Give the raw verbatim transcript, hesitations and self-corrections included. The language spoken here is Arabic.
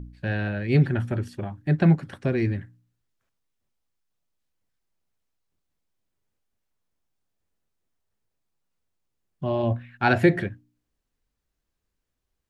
فيمكن اختار السرعة. انت ممكن تختار ايه بينهم؟ اه، على فكرة.